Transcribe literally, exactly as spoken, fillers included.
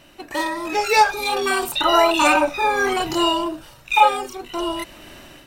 Today, in my spoiler hole again, friends with me.